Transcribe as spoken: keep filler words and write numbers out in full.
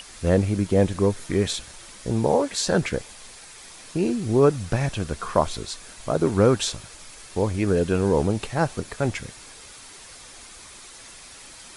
Then he began to grow fiercer and more eccentric. He would batter the crosses by the roadside, for he lived in a Roman Catholic country.